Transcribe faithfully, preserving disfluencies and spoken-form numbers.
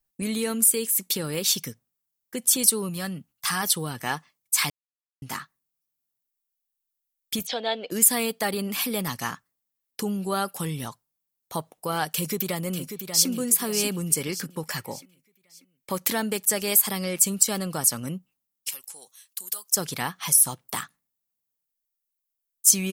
윌리엄 세익스피어의 희극 끝이 좋으면 다 좋아가 잘 된다. 비천한 의사의 딸인 헬레나가 돈과 권력, 법과 계급이라는, 계급이라는 신분 사회의 문제를 극복하고 버트람 백작의 사랑을 쟁취하는 과정은 결코 도덕적이라 할 수 없다. 지위